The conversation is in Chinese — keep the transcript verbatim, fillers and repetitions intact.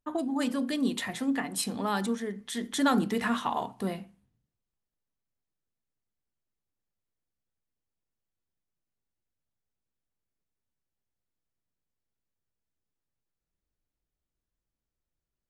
他会不会就跟你产生感情了？就是知知道你对他好，对。